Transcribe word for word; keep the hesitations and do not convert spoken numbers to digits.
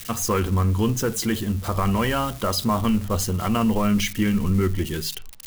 Ach, sollte man grundsätzlich in Paranoia das machen, was in anderen Rollenspielen unmöglich ist.